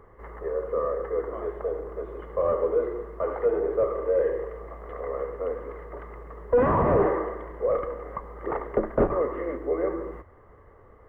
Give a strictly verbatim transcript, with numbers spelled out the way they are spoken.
Yeah, that's all right. Good. This, this is fine. Well, this, I'm sending this up today. All right, thank you. What? Oh, geez, William.